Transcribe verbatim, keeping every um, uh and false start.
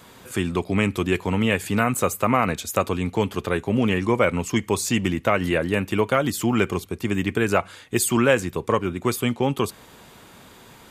Il documento di economia e finanza. Stamane c'è stato l'incontro tra i comuni e il governo sui possibili tagli agli enti locali, sulle prospettive di ripresa e sull'esito proprio di questo incontro.